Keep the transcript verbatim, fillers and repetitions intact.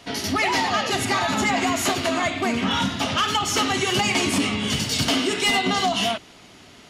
Wait a minute, I just gotta tell y'all something right quick. I know some of you ladies, you get a little